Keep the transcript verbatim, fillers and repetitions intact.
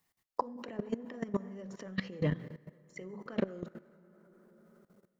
Compra-venta de moneda extranjera. Se busca reducir